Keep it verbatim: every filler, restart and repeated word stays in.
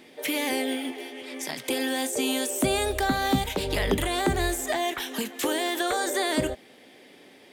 piel. Salté el vacío sin caer y al renacer hoy puedo ser